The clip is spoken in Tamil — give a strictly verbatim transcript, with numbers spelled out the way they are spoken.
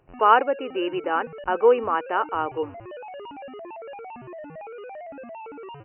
பார்வதி தேவிதான் அகோய் மாதா ஆகும்.